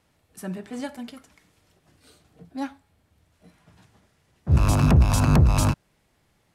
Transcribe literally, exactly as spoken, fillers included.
Ça me fait plaisir, t'inquiète. Viens.